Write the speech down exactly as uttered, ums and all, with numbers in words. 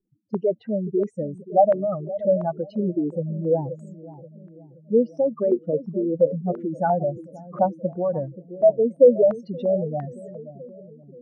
to get touring visas, let alone touring opportunities in the U S. We're so grateful to be able to help these artists cross the border that they say yes to joining us.